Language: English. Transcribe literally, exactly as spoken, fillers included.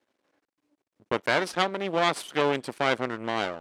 But that is how many wasps go into five hundred mile.